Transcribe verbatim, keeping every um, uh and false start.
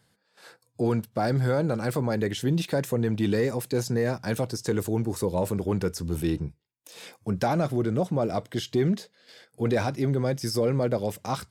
Und beim Hören dann einfach mal in der Geschwindigkeit von dem Delay auf der Snare einfach das Telefonbuch so rauf und runter zu bewegen. Und danach wurde nochmal abgestimmt und er hat eben gemeint, sie sollen mal darauf achten,